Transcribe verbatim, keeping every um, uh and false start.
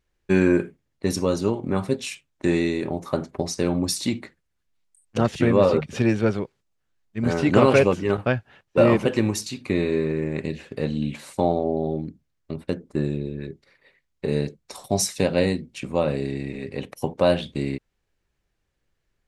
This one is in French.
euh, des oiseaux, mais en fait, je t'es en train de penser aux moustiques. Non, Donc, c'est pas tu les vois, moustiques, c'est les oiseaux. Les euh, moustiques, non, en non, je vois fait, bien. ouais, Bah, en c'est fait, les moustiques, euh, elles, elles font, en fait, euh, euh, transférer, tu vois, et elles propagent des